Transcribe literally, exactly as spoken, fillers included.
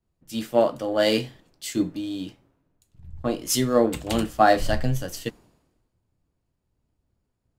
default delay to be zero point zero one five seconds. That's fifty.